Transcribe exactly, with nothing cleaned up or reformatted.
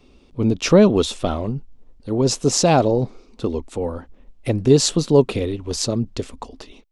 When the trail was found, there was the saddle to look for, and this was located with some difficulty.